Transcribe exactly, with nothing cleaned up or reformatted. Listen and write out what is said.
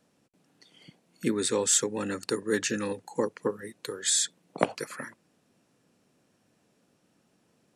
He was also one of the original corporators of the franc.